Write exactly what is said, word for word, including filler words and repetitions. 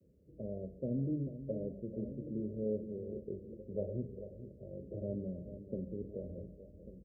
family जो basically है वो एक वाहिद घराना संतूर का है